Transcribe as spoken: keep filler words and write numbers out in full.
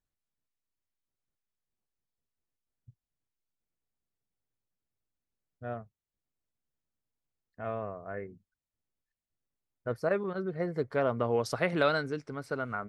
اه. اه ايوه. طب صحيح، بمناسبة حتة الكرم ده، هو صحيح لو انا نزلت مثلا